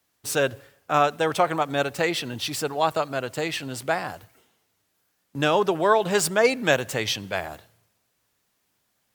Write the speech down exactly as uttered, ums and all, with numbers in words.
said, uh, they were talking about meditation, and she said, well, I thought meditation is bad. No, the world has made meditation bad.